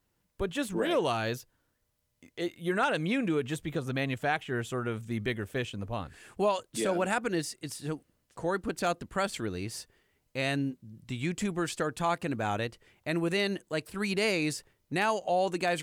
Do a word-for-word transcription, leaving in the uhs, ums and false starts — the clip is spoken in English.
But just right. realize it, you're not immune to it just because the manufacturer is sort of the bigger fish in the pond. Well, yeah. so what happened is it's so Corey puts out the press release, and the YouTubers start talking about it, and within like three days, now all the guys